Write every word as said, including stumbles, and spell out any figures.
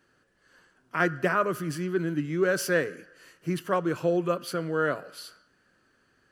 I doubt if he's even in the U S A. He's probably holed up somewhere else.